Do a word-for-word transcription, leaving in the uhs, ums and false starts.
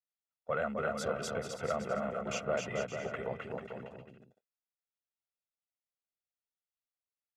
Har ändrats av respekt för andra människors värdighet och privatliv.